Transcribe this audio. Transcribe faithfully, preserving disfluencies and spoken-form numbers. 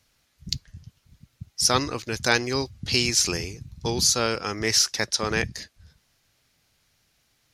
Son of Nathaniel Peaslee, also a Miskatonic.